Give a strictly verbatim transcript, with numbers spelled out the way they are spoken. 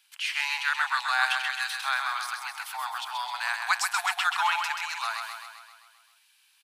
Change. I remember last year this time I was looking at the Farmer's Almanac. What's the winter going to be like?